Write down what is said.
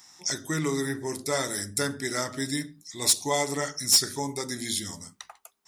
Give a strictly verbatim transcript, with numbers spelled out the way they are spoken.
è quello di riportare in tempi rapidi la squadra in seconda divisione.